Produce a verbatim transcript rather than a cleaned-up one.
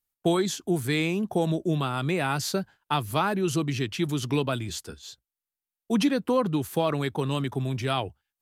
pois o veem como uma ameaça a vários objetivos globalistas. O diretor do Fórum Econômico Mundial,